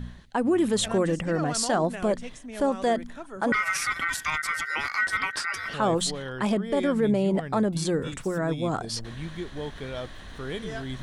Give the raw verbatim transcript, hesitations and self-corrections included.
I would have escorted her myself, but felt that un- house I had better remain unobserved where I was.